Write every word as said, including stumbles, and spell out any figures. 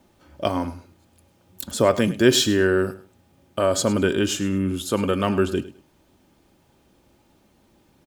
Um, so I think this year, uh, some of the issues, some of the numbers that